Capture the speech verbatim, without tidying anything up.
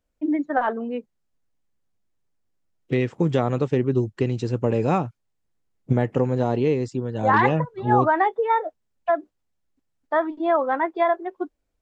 तीन दिन चला लूंगी। बेवकूफ, जाना तो फिर भी धूप के नीचे से पड़ेगा। मेट्रो में जा रही है, एसी में जा रही यार है तब ये वो। होगा ना कि यार, तब तब ये होगा ना कि यार अपने खुद